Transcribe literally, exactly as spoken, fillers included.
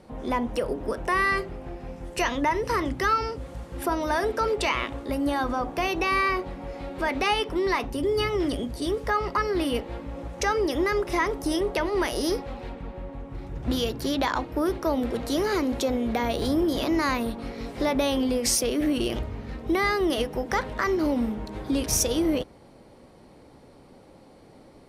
làm chủ của ta. Trận đánh thành công, phần lớn công trạng là nhờ vào cây đa, và đây cũng là chứng nhân những chiến công oanh liệt trong những năm kháng chiến chống Mỹ. Địa chỉ đạo cuối cùng của chuyến hành trình đầy ý nghĩa này là đền liệt sĩ huyện, nơi an nghỉ của các anh hùng liệt sĩ huyện.